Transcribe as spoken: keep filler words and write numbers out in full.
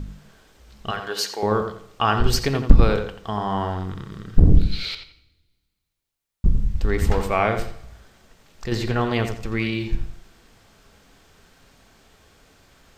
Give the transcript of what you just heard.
underscore. I'm just gonna put um three four five because you can only have three